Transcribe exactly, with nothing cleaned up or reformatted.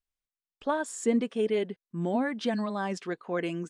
plus syndicated, more generalized recordings